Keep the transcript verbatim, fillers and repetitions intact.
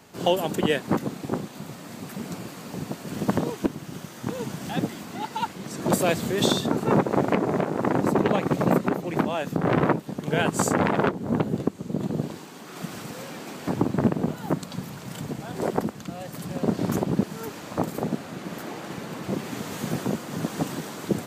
Hold on for you. It's a good sized fish. It's good, like forty-five. Congrats.